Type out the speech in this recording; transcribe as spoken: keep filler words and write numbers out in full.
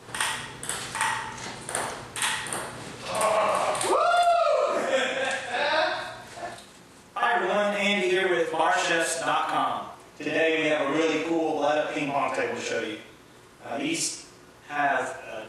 Hi everyone, Andy here with bar chefs dot com. Today we have a really cool let-up ping pong table to show you. Uh, these have uh,